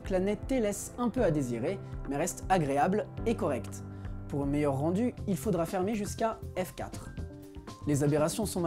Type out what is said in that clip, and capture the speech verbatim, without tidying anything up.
La netteté laisse un peu à désirer, mais reste agréable et correcte. Pour un meilleur rendu, il faudra fermer jusqu'à F quatre. Les aberrations sont